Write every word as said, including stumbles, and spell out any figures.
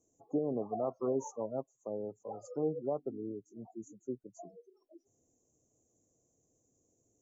Gain of an operational amplifier falls rapidly with increasing frequency.